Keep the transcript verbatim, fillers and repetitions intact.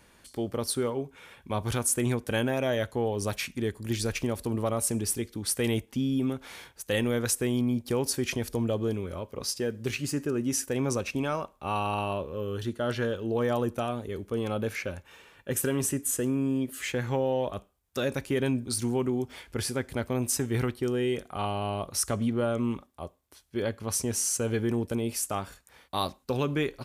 spolupracujou, má pořád stejného trenéra, jako, zač- jako když začínal v tom dvanáctém distriktu, stejný tým, trénuje ve stejný tělocvičně v tom Dublinu, jo, prostě drží si ty lidi, s kterými začínal a uh, říká, že lojalita je úplně nade vše. Extrémně si cení všeho a to je taky jeden z důvodů, proč si tak nakonec si vyhrotili a s Khabibem a jak vlastně se vyvinul ten jejich vztah. A tohle by